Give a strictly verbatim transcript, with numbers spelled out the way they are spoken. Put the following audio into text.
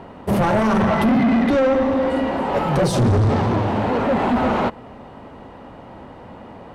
farà tutto da solo.